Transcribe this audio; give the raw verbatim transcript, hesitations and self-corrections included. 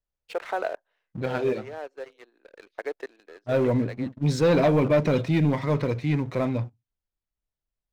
عشر حلقة. دي آه، حقيقة. زيها زي ال- الحاجات ال- زي ايوه، م- الأجانب. مش زي الاول بقى تلاتين وحاجه و30 والكلام ده.